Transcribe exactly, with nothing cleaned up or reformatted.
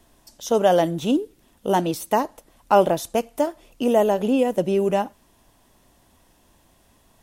sobre l'enginy, l'amistat, el respecte i l'alegria de viure.